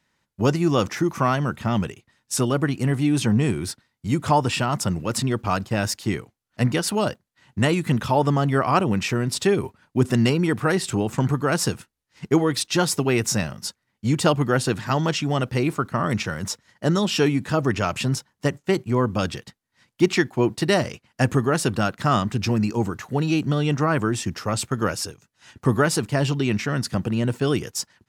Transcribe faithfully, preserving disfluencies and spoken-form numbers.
Whether you love true crime or comedy, celebrity interviews or news, you call the shots on what's in your podcast queue. And guess what? Now you can call them on your auto insurance too with the Name Your Price tool from Progressive. It works just the way it sounds. You tell Progressive how much you want to pay for car insurance, and they'll show you coverage options that fit your budget. Get your quote today at Progressive dot com to join the over twenty-eight million drivers who trust Progressive. Progressive Casualty Insurance Company and Affiliates.